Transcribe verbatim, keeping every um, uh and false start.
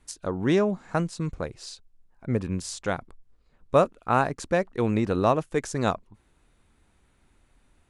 It's a real handsome place," admitted Missus Strap, "but I expect it'll need a lot of fixing up."